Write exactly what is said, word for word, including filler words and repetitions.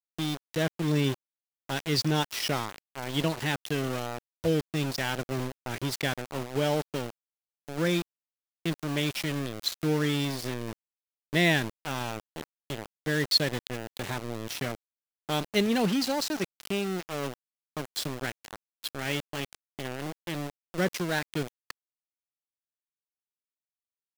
he definitely uh, is not shy. Uh, you don't have to uh, pull things out of him. Uh, he's got a, a wealth of great information and stories, and man, uh, you know, very excited to, to have him on the show. Um, and you know, he's also the king of, of some retcons, right? Like, you know, and, and retroactive